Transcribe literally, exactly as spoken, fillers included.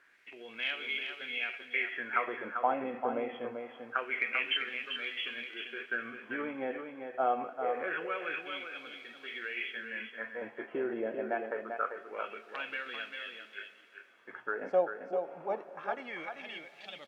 will navigate within the application, how they can find information, how we can enter information into the system, viewing it, um, um, as well as doing some of the configuration and, and, and security and, and that type of stuff as well, but primarily on the user experience. So, so what? How do you how do you kind of